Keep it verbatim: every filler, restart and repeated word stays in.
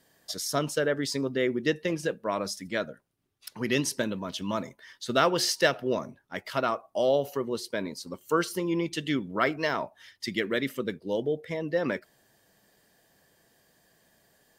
to sunset every single day. We did things that brought us together. We didn't spend a bunch of money. So that was step one. I cut out all frivolous spending. So the first thing you need to do right now to get ready for the global pandemic